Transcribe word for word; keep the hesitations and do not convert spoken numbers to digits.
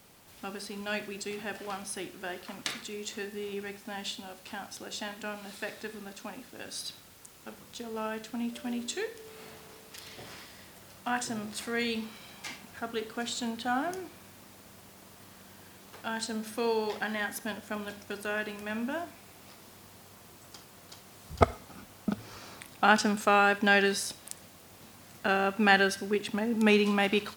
Obviously note we do have one seat vacant due to the resignation of Councillor Chandon, effective on the twenty-first of July twenty twenty-two. Item three, public question time. Item four, announcement from the presiding member. Item five, notice of matters for which may, meeting may be